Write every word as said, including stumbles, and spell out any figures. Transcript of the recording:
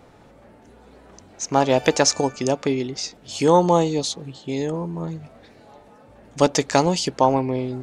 Смотри, опять осколки, да, появились? Ё-моё, ё-моё. В этой канохе, по-моему,